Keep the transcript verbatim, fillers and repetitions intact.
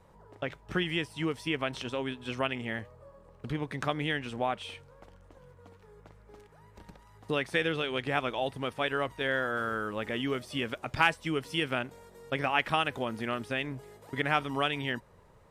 like previous U F C events just always just running here, so people can come here and just watch. So like say there's like like you have like Ultimate Fighter up there, or like a U F C a past U F C event, like the iconic ones, you know what I'm saying? We can have them running here.